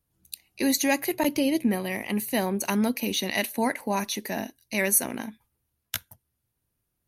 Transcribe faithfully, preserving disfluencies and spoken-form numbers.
It was directed by David Miller and filmed on location at Fort Huachuca, Arizona.